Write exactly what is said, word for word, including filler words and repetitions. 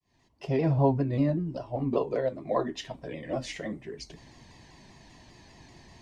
Kay Hovnanian, the home builder, and the mortgage company are no strangers to